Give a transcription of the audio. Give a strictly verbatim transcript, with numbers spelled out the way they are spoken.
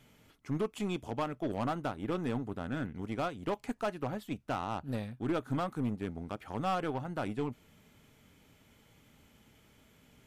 중도층이 법안을 꼭 원한다 이런 내용보다는 우리가 이렇게까지도 할 수 있다. 네. 우리가 그만큼 이제 뭔가 변화하려고 한다 이 점을